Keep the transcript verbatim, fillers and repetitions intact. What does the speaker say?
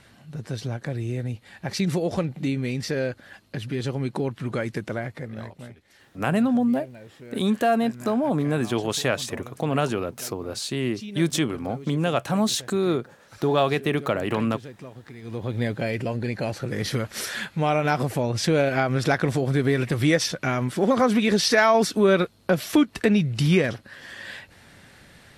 Dit is lekker hier nie. Ek sien vanoggend die mense is besig om die kortbroek uit te trek en like my。慣れの問題。インターネットもみんなで情報シェアしてるか、このラジオだってそうだし、YouTube もみんなが楽しく動画を上げてるからいろんな。Maar in elk geval, so um, is lekker om volgende weer te wees. Um, volgende gaan ons 'n bietjie gesels oor 'n voet in die deur.